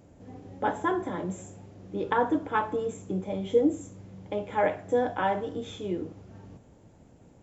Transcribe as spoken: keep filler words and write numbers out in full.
but sometimes the other party's intentions and character are the issue